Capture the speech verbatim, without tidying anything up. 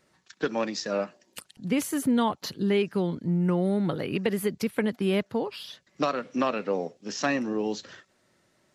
Good morning, Sarah. This is not legal normally, but is it different at the airport? Not at, not at all. The same rules.